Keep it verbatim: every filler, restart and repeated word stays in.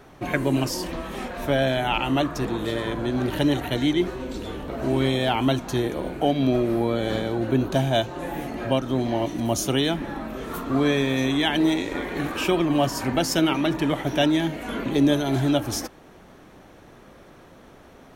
بحب مصر، فعملت من خان الخليلي، وعملت أم وبنتها برضو مصرية، ويعني شغل مصر. بس أنا عملت لوحة تانية لأن أنا هنا في